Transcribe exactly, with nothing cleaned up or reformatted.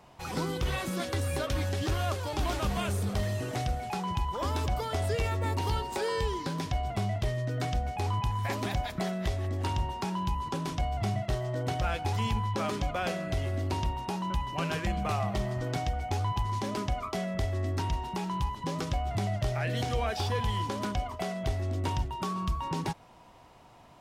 Alido Asheli